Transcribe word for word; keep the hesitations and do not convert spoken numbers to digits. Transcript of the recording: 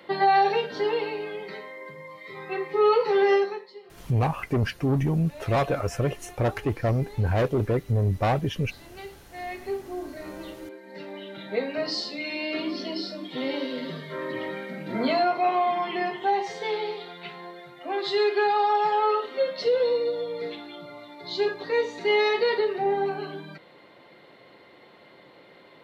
Nach dem Studium trat er als Rechtspraktikant in Heidelberg in den badischen Je précède de moi